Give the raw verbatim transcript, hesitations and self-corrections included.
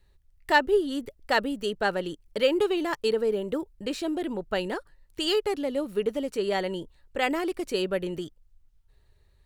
కభీ ఈద్ కభీ దీపావళి రెండువేల ఇరవైరెండు డిసెంబర్ ముప్పైన థియేటర్లలో విడుదల చేయాలని ప్రణాళిక చేయబడింది.